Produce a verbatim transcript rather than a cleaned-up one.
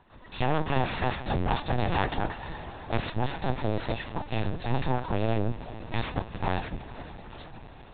Ja, das hast du noch deine Leiter. Es macht natürlich vor ihren Kollegen erstmal bleiben.